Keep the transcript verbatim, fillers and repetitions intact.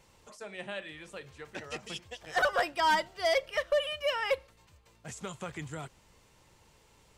on your head and you're just like jumping around. Oh my god, Nick, what are you doing? I smell fucking drunk.